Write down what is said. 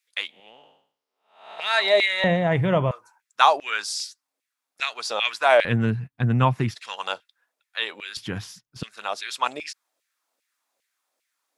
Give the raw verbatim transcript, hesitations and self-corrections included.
eight. Ah, yeah, yeah, yeah. I heard about it. That was that was. Uh, I was there in the in the northeast corner. It was just something else. It was my niece.